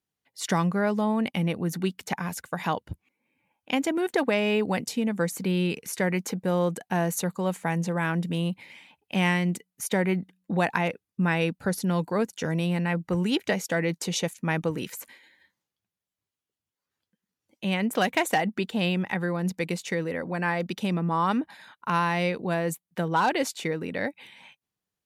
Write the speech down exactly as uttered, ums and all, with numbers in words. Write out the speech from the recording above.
stronger alone, and it was weak to ask for help. And I moved away, went to university, started to build a circle of friends around me, and started what I my personal growth journey. And I believed I started to shift my beliefs. And like I said, became everyone's biggest cheerleader. When I became a mom, I was the loudest cheerleader.